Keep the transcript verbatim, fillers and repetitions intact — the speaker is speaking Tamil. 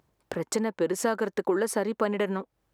பிரச்சனை பெருசாகறதுக்குள்ள சரி பண்ணிடணும்.